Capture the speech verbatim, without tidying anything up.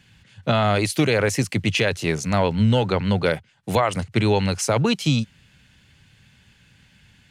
Э, история российской печати знала много-много важных переломных событий.